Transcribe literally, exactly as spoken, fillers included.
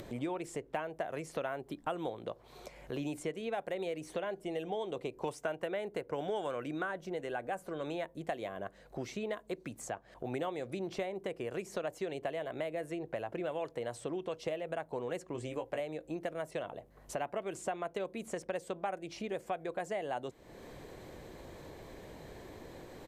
migliori settanta ristoranti al mondo. L'iniziativa premia i ristoranti nel mondo che costantemente promuovono l'immagine della gastronomia italiana, cucina e pizza, un binomio vincente che Ristorazione Italiana Magazine per la prima volta in assoluto celebra con un esclusivo premio internazionale. Sarà proprio il San Matteo Pizza Espresso Bar di Ciro e Fabio Casella ad